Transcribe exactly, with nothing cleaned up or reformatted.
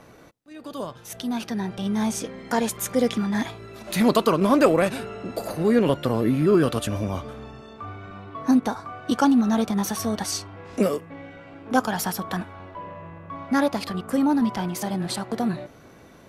ということは好きな人なんていないし、彼氏作る気もない。でもだったらなんで俺、こういうのだったらユウヤたちの方が。あんたいかにも慣れてなさそうだし、だから誘ったの。慣れた人に食い物みたいにされるの尺だもん。